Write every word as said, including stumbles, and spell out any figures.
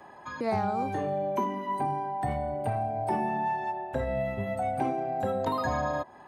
twelve,